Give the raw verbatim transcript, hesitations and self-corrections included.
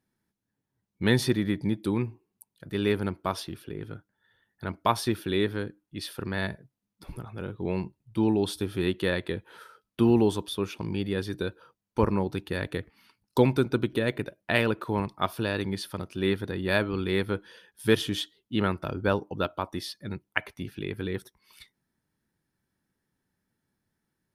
Mensen die dit niet doen, die leven een passief leven. En een passief leven is voor mij onder andere gewoon doelloos tv kijken, doelloos op social media zitten, porno te kijken, content te bekijken dat eigenlijk gewoon een afleiding is van het leven dat jij wil leven versus iemand dat wel op dat pad is en een actief leven leeft.